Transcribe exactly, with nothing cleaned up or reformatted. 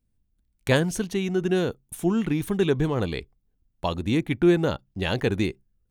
Cancel ചെയ്യുന്നതിന് full refund ലഭ്യമാണല്ലേ, പകുതിയേ കിട്ടൂ എന്നാ ഞാൻ കരുതിയേ.